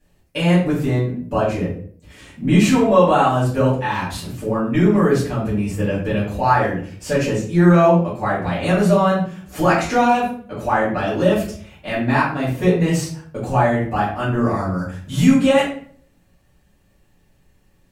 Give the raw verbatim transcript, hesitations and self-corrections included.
and within budget. Mutual Mobile has built apps for numerous companies that have been acquired, such as Eero, acquired by Amazon, FlexDrive, acquired by Lyft, and MapMyFitness, acquired by Under Armour. You get